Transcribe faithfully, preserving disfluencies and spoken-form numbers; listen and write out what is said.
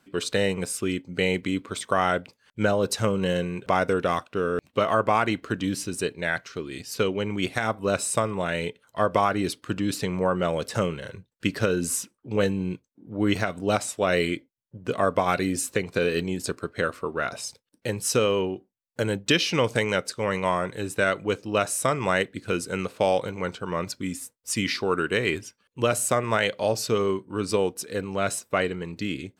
or staying asleep may be prescribed melatonin by their doctor, but our body produces it naturally. So when we have less sunlight, our body is producing more melatonin, because when we have less light, our bodies think that it needs to prepare for rest. And so an additional thing that's going on is that with less sunlight, because in the fall and winter months we see shorter days, less sunlight also results in less vitamin D.